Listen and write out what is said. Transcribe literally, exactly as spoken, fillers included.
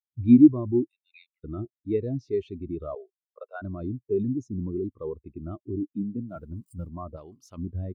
ഗിരിബാബു എന്നറിയപ്പെടുന്ന യെരാ ശേഷഗിരി റാവു പ്രധാനമായും തെലുങ്ക് സിനിമകളിൽ പ്രവർത്തിക്കുന്ന ഒരു ഇന്ത്യൻ നടനും നിർമ്മാതാവും സംവിധായകനും